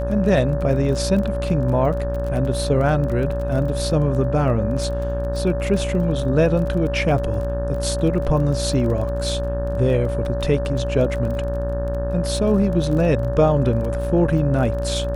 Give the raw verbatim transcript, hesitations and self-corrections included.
and then, by the assent of King Mark, and of Sir Andred, and of some of the barons, Sir Tristram was led unto a chapel that stood upon the sea rocks, there for to take his judgment. And so he was led bounden with forty knights,